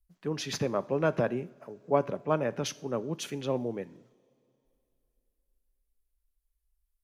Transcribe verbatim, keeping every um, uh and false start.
Té un sistema planetari amb quatre planetes coneguts fins al moment.